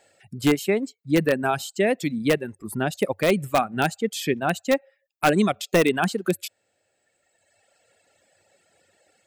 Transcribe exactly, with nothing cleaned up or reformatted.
dziesięć, jedenaście, czyli jeden plus naście, ok, dwanaście, trzynaście, ale nie ma czternaście, tylko jest